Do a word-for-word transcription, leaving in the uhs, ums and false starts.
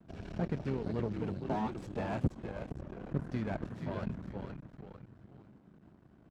I could do a little bit of box death. Let's do that for fun.